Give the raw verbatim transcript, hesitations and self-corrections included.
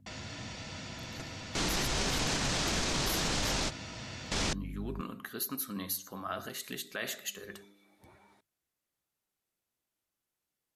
Wurden Juden und Christen zunächst formalrechtlich gleichgestellt.